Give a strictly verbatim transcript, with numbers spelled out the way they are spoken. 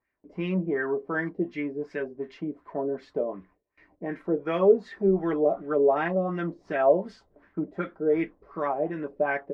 fifteen here, referring to Jesus as the chief cornerstone. And for those who were relying on themselves, who took great pride in the fact that